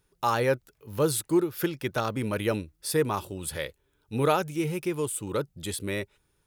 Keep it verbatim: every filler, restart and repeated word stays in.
آیت وَاذْکُرْ فِی الکتٰبِ مَرْیَم سے ماخوذ ہے، مراد یہ ہے کہ وہ سورت جس میں